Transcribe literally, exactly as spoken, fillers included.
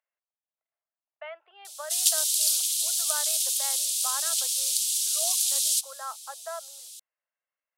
पैंतियें ब'रें दा किम बुधवारें दपैह्री बारां बजे रोग नदी कोला अद्धा मील